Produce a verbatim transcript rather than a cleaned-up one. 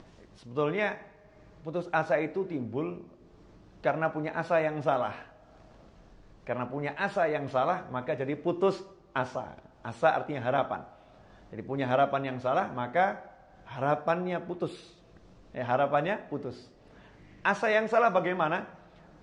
Sebetulnya putus asa itu timbul karena punya asa yang salah. Karena punya asa yang salah, maka jadi putus asa. Asa artinya harapan. Jadi punya harapan yang salah, maka harapannya putus. Eh, harapannya putus. Asa yang salah bagaimana?